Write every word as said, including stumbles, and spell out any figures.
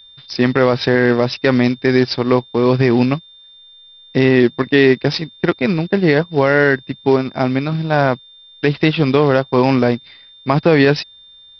Siempre va a ser básicamente de solo juegos de uno. Eh, porque casi creo que nunca llegué a jugar tipo, en- al menos en la PlayStation dos, ¿verdad? Juego online. Más todavía